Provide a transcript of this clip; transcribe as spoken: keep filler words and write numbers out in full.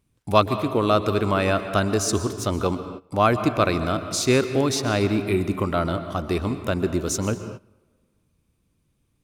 വകയ്ക്കു കൊള്ളാത്തവരുമായ തൻ്റെ സുഹൃദ് സംഘം വാഴ്ത്തിപ്പറയുന്ന ശേർ ഓ ശായരി എഴുതിക്കൊണ്ടാണ് അദ്ദേഹം തൻ്റെ ദിവസങ്ങൾ